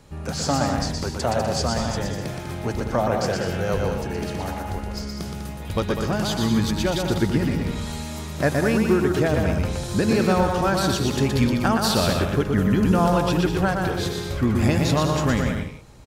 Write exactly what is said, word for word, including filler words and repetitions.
the science, but tie the science in with the products that are available in today's marketplace. But the classroom is just the beginning. At Rainbird Academy, many of our classes will take you outside to put your new knowledge into practice through hands-on training.